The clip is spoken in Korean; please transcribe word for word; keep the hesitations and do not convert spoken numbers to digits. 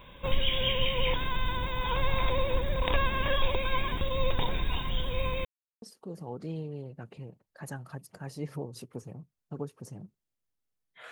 멕시코에서 어디가 게- 가장 가, 가시고 싶으세요? 가고 싶으세요?